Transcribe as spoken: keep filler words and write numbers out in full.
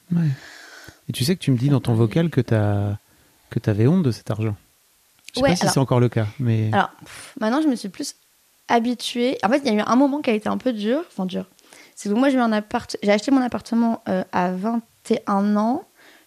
Ouais. Et tu sais que tu me dis dans ton vocal que t'as que t'avais honte de cet argent. Je sais ouais, pas si alors, c'est encore le cas, mais alors pff, maintenant je me suis plus habituée. En fait, il y a eu un moment qui a été un peu dur, enfin dur. C'est que moi j'ai eu un appart, j'ai acheté mon appartement euh, à vingt et un ans.